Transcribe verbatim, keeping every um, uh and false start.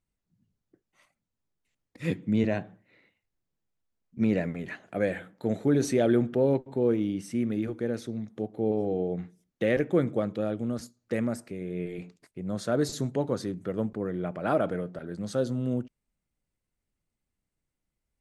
Mira, mira, mira. A ver, con Julio sí hablé un poco y sí me dijo que eras un poco terco en cuanto a algunos temas que, que no sabes un poco, sí, perdón por la palabra, pero tal vez no sabes mucho.